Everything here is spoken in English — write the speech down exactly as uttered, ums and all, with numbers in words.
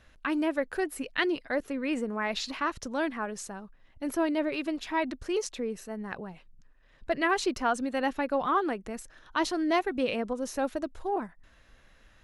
I never could see any earthly reason why I should have to learn how to sew, and so I never even tried to please Teresa in that way. But now she tells me that if I go on like this, I shall never be able to sew for the poor.